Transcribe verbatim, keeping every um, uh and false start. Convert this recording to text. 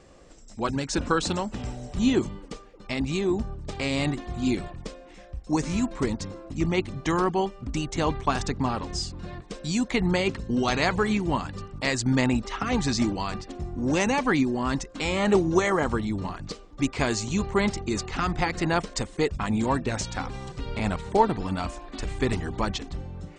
What makes it personal? You, and you, and you. With U-Print, you make durable, detailed plastic models. You can make whatever you want, as many times as you want, whenever you want, and wherever you want, because U-Print is compact enough to fit on your desktop and affordable enough to fit in your budget.